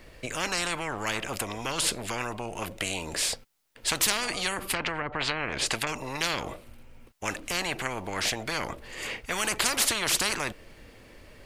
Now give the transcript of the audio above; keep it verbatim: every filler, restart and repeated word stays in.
the unalienable right of the most vulnerable of beings. So tell your federal representatives to vote no on any pro-abortion bill. And when it comes to your state legislation,